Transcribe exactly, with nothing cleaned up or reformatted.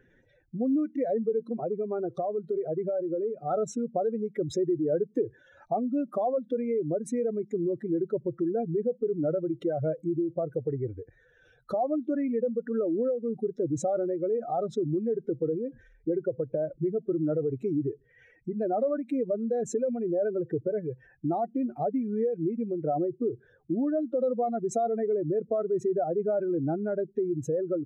முன்னூற்றி ஐம்பதுக்கும் அதிகமான காவல்துறை அதிகாரிகளை அரசு பதவி நீக்கம் செய்ததை அடுத்து அங்கு காவல்துறையை மறுசீரமைக்கும் நோக்கில் எடுக்கப்பட்டுள்ள மிக பெரும் நடவடிக்கையாக இது பார்க்கப்படுகிறது. காவல்துறையில் இடம்பெற்றுள்ள ஊழல்கள் குறித்த விசாரணைகளை அரசு முன்னெடுத்த பிறகு எடுக்கப்பட்ட மிக பெரும் நடவடிக்கை இது. இந்த நடவடிக்கை வந்த சில மணி நேரங்களுக்கு பிறகு நாட்டின் அதி உயர் நீதிமன்ற அமைப்பு ஊழல் தொடர்பான விசாரணைகளை மேற்பார்வை செய்த அதிகாரிகளின் நன்னடத்தையின் செயல்கள்